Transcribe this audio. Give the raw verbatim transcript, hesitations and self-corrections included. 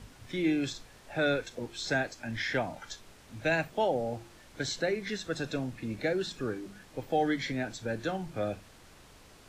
confused, hurt, upset, and shocked. Therefore, the stages that a dumpy goes through before reaching out to their dumper